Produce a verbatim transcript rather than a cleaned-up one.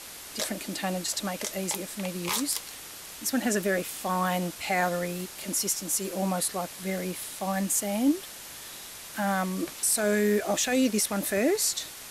different container just to make it easier for me to use. This one has a very fine, powdery consistency, almost like very fine sand. Um, so I'll show you this one first.